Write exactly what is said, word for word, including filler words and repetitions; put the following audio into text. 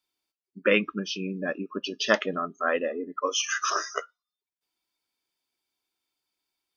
bank machine that you put your check in on Friday, and it goes.